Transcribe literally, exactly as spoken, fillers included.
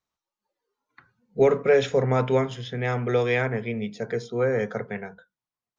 WordPress formatuan zuzenean blogean egin ditzakezue ekarpenak.